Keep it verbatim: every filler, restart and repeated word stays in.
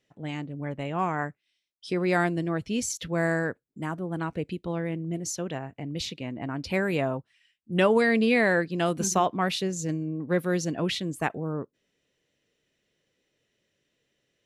land and where they are. Here we are in the Northeast, where now the Lenape people are in Minnesota and Michigan and Ontario, nowhere near, you know, the mm-hmm. salt marshes and rivers and oceans that were